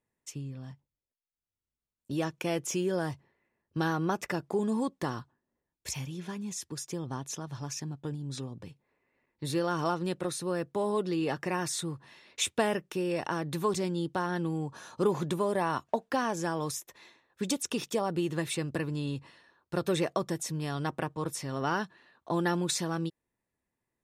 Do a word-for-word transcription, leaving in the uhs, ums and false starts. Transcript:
Cíle. Jaké cíle? Má matka kunhuta. Přerývaně spustil Václav hlasem plným zloby. Žila hlavně pro svoje pohodlí a krásu, šperky a dvoření pánů, ruch dvora, okázalost. Vždycky chtěla být ve všem první, protože otec měl na praporci lva, ona musela mít